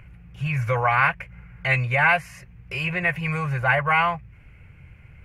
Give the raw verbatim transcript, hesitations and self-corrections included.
he's The Rock. And yes, even if he moves his eyebrow,